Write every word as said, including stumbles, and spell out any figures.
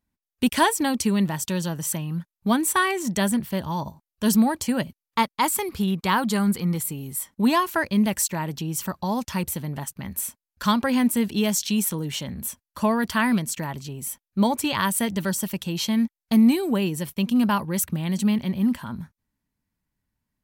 Because no two investors are the same, one size doesn't fit all. There's more to it. At S and P Dow Jones Indices, we offer index strategies for all types of investments. Comprehensive E S G solutions, core retirement strategies, multi-asset diversification, and new ways of thinking about risk management and income.